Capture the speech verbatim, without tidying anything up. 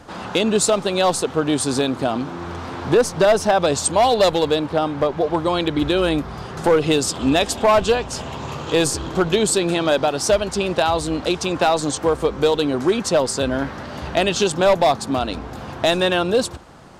into something else that produces income. This does have a small level of income, but what we're going to be doing for his next project is producing him about a seventeen thousand, eighteen thousand square foot building, a retail center, and it's just mailbox money. And then on this